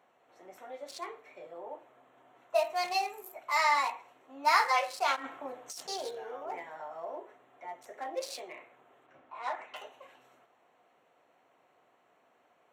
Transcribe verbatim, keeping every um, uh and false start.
And this one is a shampoo. This one is uh, another shampoo too. No, no, that's a conditioner. Okay.